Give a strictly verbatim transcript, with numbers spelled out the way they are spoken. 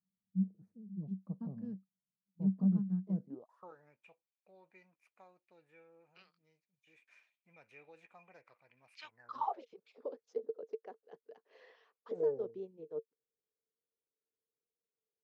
ん？よっかかん。よっかかんなんですよ。そうね、直行便使うとじゅう、にじゅ今じゅうごじかんぐらいかかりますかね。直行便でもじゅうごじかんなんだ。朝のおお。便にの